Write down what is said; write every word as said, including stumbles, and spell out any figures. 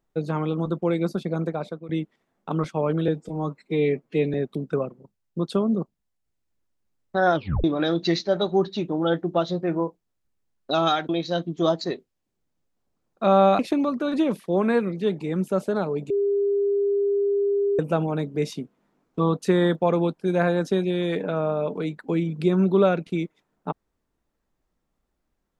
ঝামেলার মধ্যে পড়ে গেছো, সেখান থেকে আশা করি আমরা সবাই মিলে তোমাকে টেনে তুলতে পারবো। বুঝছো বন্ধু? হ্যাঁ সত্যি মানে আমি চেষ্টা তো করছি, তোমরা একটু পাশে থেকো। আর নেশা কিছু আছে? আহ অ্যাকশন বলতে ওই যে ফোনের যে গেমস আছে না, ওই খেলতাম অনেক বেশি। তো হচ্ছে পরবর্তীতে দেখা গেছে যে আহ, ওই ওই গেমগুলো আর কি